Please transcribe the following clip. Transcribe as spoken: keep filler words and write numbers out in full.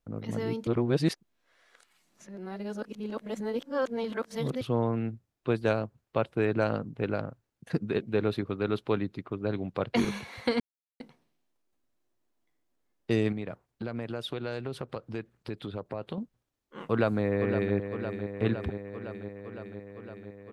Normalito S veinte. Rubias Scenarios och Lillopresentation son pues ya parte de la, de la, de, de los hijos de los políticos de algún partido. Eh, mira, lamer la suela de los zapa- de, de tu zapato o O lamer, o lamer, o lamer, el,